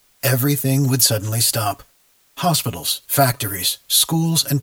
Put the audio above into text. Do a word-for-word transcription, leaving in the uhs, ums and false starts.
everything would suddenly stop. Hospitals, factories, schools, and